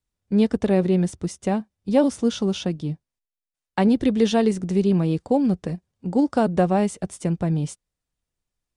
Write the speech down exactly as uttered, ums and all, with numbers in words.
Некоторое время спустя я услышала шаги. Они приближались к двери моей комнаты, гулко отдаваясь от стен поместья.